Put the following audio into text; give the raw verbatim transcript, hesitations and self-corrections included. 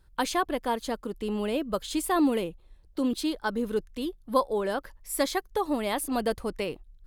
अशा प्रकारच्या कृतीमुळे बक्षिसामुळे तुमची अभिवृत्ती व ओळख सशक्त होण्यास मदत होते.